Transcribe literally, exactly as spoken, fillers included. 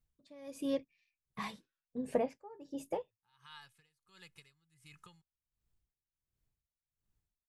Escuché decir, ay, ¿un fresco, dijiste? Ajá, fresco le queremos decir como